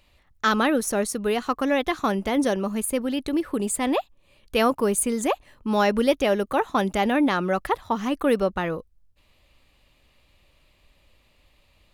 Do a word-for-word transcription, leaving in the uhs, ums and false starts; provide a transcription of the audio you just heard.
আমাৰ ওচৰ চুবুৰীয়াসকলৰ এটা সন্তান জন্ম হৈছে বুলি তুমি শুনিছানে? তেওঁ কৈছিল যে মই বোলে তেওঁলোকৰ সন্তানৰ নাম ৰখাত সহায় কৰিব পাৰোঁ।